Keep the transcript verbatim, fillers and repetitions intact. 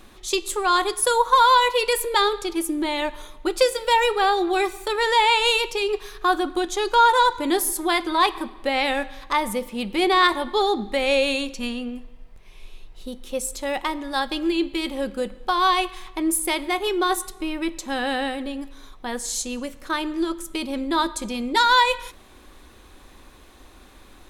She trotted so hard he dismounted his mare, which is very well worth the relating, how the butcher got up in a sweat like a bear, as if he'd been at a bull baiting. He kissed her and lovingly bid her good-bye, and said that he must be returning, whilst she with kind looks bid him not to deny